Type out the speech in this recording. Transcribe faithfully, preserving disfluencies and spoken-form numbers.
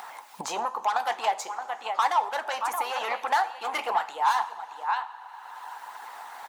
ஜிம்முக்கு பணம் கட்டியாச்சு, ஆனா உடற்பயிற்சி செய்ய எழுப்புனா எந்திரிக்க மாட்டியா?